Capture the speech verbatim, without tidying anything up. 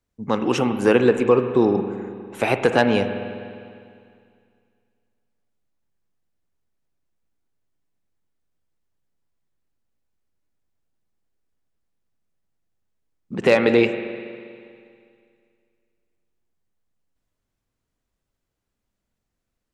منقوشه موتزاريلا دي برضو في حته تانية. بتعمل ايه؟